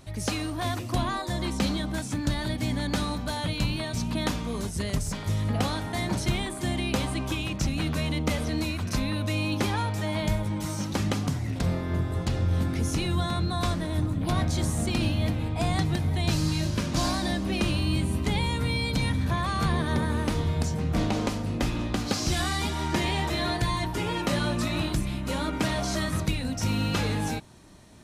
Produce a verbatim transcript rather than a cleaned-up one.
Cause you have qualities in your personality that nobody else can possess. And authenticity is the key to your greater destiny, to be your best. Cause you are more than what you see, and everything you wanna be is there in your heart. Shine, live your life, live your dreams. Your precious beauty is you.